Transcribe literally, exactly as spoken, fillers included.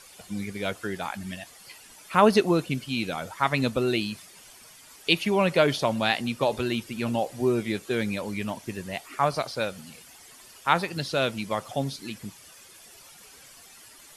And we're going to go through that in a minute. How is it working for you, though? Having a belief, if you want to go somewhere and you've got a belief that you're not worthy of doing it or you're not good at it, how's that serving you? How's it going to serve you by constantly